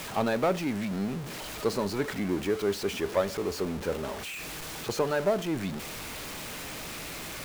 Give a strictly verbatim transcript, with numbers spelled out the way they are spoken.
A najbardziej winni to są zwykli ludzie, to jesteście Państwo, to są internauci. To są najbardziej winni.